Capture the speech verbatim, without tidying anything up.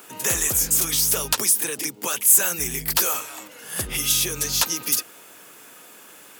Далец, слышь, встал быстро, ты пацан или кто? Еще начни пить.